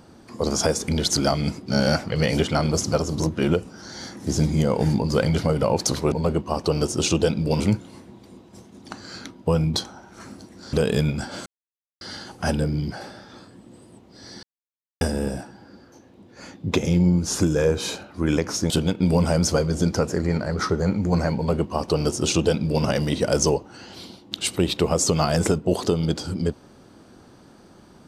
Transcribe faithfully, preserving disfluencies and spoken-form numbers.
Also das heißt, Englisch zu lernen. Äh, wenn wir Englisch lernen müssen, wäre das ein bisschen blöde. Wir sind hier, um unser Englisch mal wieder aufzufrischen, untergebracht und das ist Studentenwohnungen. Und in einem äh, Game slash Relaxing Studentenwohnheims, weil wir sind tatsächlich in einem Studentenwohnheim untergebracht und das ist studentenwohnheimig. Also sprich, du hast so eine Einzelbuchte mit, mit